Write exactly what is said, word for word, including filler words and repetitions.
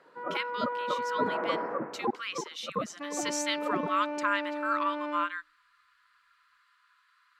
Kenbuki, she's only been two places. She was an assistant for a long time at her alma mater.